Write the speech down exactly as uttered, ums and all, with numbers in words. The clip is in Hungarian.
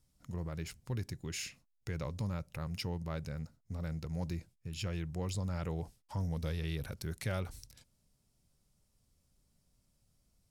globális politikus, például Donald Trump, Joe Biden, Narendra Modi és Jair Bolsonaro hangmodelljei érhetők el.